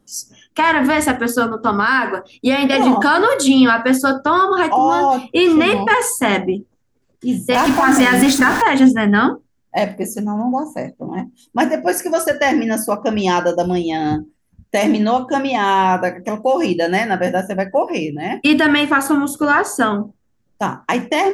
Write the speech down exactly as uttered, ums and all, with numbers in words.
Quero ver se a pessoa não toma água. E ainda é de Pronto. canudinho. A pessoa toma, vai tomando e nem Ótimo. percebe. Tem que fazer as Exatamente. estratégias, né, não? É, porque senão não dá certo, não é? Mas depois que você termina a sua caminhada da manhã, terminou a caminhada, aquela corrida, né? Na verdade, você vai correr, né? E também faço musculação. Tá. Aí